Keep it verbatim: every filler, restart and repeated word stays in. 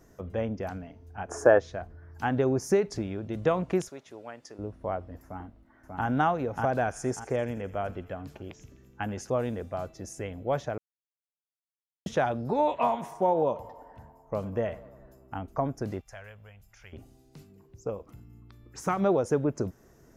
of Benjamin at Sheshach. And they will say to you, the donkeys which you went to look for have been found. And now your father has ceased caring about the donkeys and is worrying about you, saying, what shall I do? You shall go on forward from there and come to the terebinth tree. So Samuel was able to